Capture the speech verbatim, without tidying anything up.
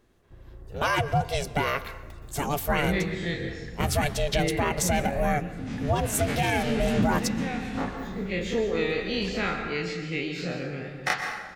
My bookie's back. Tell a friend. That's right, J J. It's proud to say that we're once again being brought to... 给出呃意向，延迟一些意识，对不对？